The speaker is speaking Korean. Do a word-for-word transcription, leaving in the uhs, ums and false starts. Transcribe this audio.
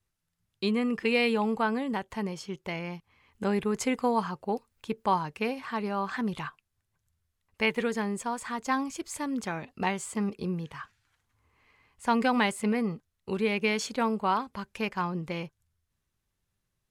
이는 그의 영광을 나타내실 때에 너희로 즐거워하고 기뻐하게 하려 함이라. 베드로전서 사 장 십삼 절 말씀입니다. 성경 말씀은 우리에게 시련과 박해 가운데